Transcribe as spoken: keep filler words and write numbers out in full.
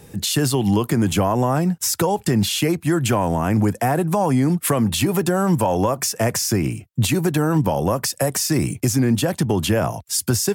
Chiseled look in the jawline? Sculpt and shape your jawline with added volume from Juvederm Volux X C. Juvederm Volux X C is an injectable gel specific